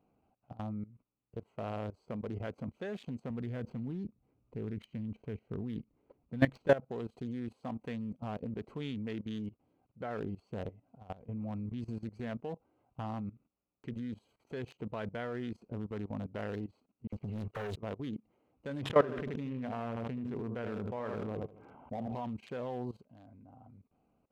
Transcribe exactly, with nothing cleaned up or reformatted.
Um, if uh, somebody had some fish and somebody had some wheat, they would exchange fish for wheat. The next step was to use something uh, in between, maybe berries, say. Uh, in one Mises example, um, could use fish to buy berries. Everybody wanted berries. You can use berries to buy wheat. Then they started picking uh, things that were better to barter, like wampum shells and um,